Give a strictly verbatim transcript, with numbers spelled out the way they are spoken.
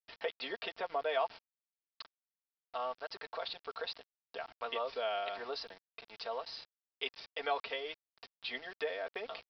Hey, do your kids have Monday off? Um, that's a good question for Kristen. Yeah. My love, uh, if you're listening, can you tell us? It's M L K Junior Day, I think. Oh.